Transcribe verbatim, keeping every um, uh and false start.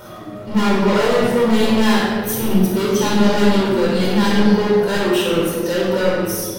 ntabwo ari uko nari natsinzwe cyangwa naniwe, nta nubwo bwari ubushobozi bwari bwabuze